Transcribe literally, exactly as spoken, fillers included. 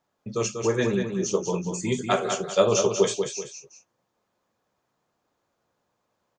Estos pueden incluso conducir a resultados opuestos.